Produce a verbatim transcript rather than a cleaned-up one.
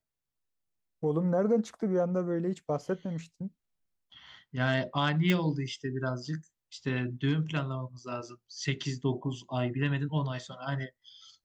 Oğlum nereden çıktı bir anda böyle hiç bahsetmemiştin. Yani ani oldu işte birazcık. İşte düğün planlamamız lazım. sekiz dokuz ay bilemedin on ay sonra. Hani